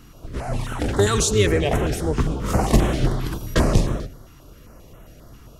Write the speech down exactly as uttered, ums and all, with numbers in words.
Ja już nie wiem, jak ten smok.